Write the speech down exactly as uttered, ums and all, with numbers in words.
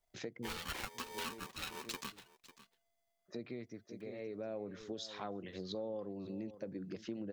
فكرة فكرة ابتدائي بقى والفسحة والهزار وإن أنت بيبقى فيه